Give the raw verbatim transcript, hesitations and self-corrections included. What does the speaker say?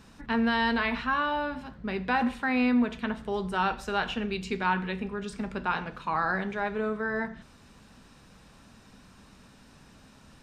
And then I have my bed frame, which kind of folds up, so that shouldn't be too bad, but I think we're just gonna put that in the car and drive it over.